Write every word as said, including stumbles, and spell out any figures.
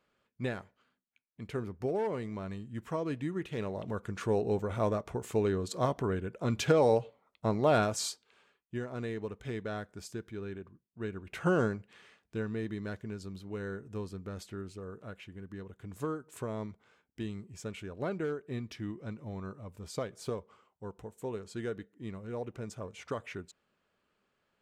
Now, in terms of borrowing money, you probably do retain a lot more control over how that portfolio is operated until, unless you're unable to pay back the stipulated rate of return. There may be mechanisms where those investors are actually going to be able to convert from being essentially a lender into an owner of the site, so or portfolio. So you got to be, you know, it all depends how it's structured.